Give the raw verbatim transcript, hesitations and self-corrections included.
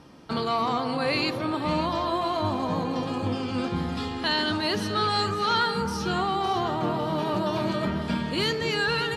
I'm a long way from home, and I miss my loved ones so. In the